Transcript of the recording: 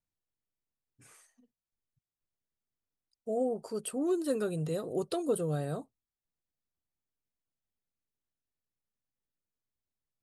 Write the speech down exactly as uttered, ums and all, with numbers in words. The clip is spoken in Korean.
오, 그거 좋은 생각인데요? 어떤 거 좋아해요?